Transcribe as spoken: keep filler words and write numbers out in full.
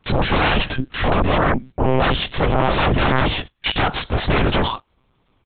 So vielleicht, Entschuldigung, nicht so was vielleicht, Schatz, das wäre doch